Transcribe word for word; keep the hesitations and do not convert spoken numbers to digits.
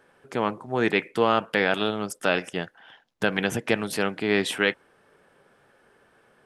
que van como directo a pegarle a la nostalgia. También hasta que anunciaron que Shrek